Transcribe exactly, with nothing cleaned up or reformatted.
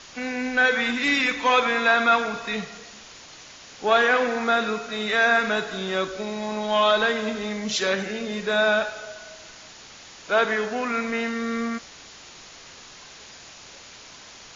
به قبل موته ويوم القيامة يكون عليهم شهيدا فبظلم